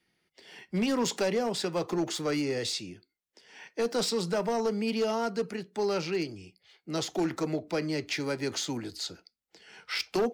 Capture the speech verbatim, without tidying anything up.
Мир ускорялся вокруг своей оси. Это создавало мириады предположений, насколько мог понять человек с улицы. Что